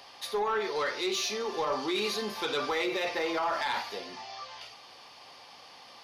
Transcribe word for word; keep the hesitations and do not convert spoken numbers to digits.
story or issue or reason for the way that they are acting.